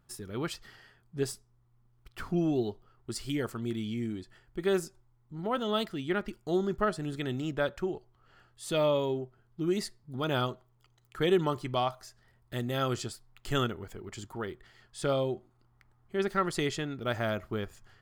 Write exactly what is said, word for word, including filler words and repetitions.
I wish this tool was here for me to use, because more than likely you're not the only person who's going to need that tool. So Luis went out, created Monkeybox, and now is just killing it with it, which is great. So here's a conversation that I had with